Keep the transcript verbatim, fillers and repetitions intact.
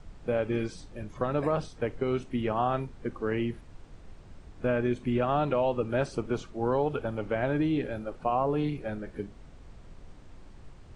that is in front of us, that goes beyond the grave, that is beyond all the mess of this world and the vanity and the folly and the